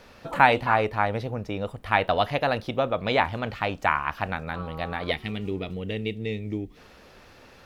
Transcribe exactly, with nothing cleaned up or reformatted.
ไทยไทยไทยไม่ใช่คนจีนก็คนไทยแต่ว่าแค่กำลังคิดว่าแบบไม่อยากให้มันไทยจ๋าขนาดนั้นเหมือนกันนะอยากให้มันดูแบบโมเดิร์นนิดนึงดู